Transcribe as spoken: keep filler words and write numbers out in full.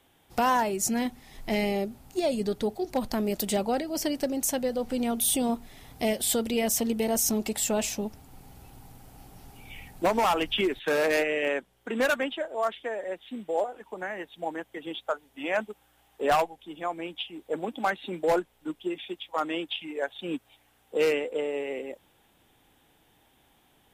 pais, né? É, e aí, doutor, o comportamento de agora, eu gostaria também de saber da opinião do senhor é, sobre essa liberação, o que, que o senhor achou? Vamos lá, Letícia. É, primeiramente, eu acho que é, é simbólico, né, esse momento que a gente está vivendo, é algo que realmente é muito mais simbólico do que efetivamente, assim, é, é,